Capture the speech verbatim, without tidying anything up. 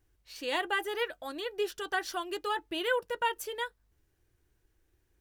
Share বাজারের অনির্দিষ্টতার সঙ্গে তো আর পেরে উঠতে পারছি না!